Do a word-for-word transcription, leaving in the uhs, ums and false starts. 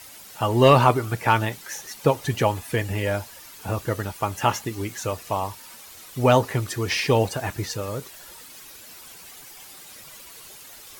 Hello Habit Mechanics, it's Doctor John Finn here. I hope you're having a fantastic week so far. Welcome to a shorter episode.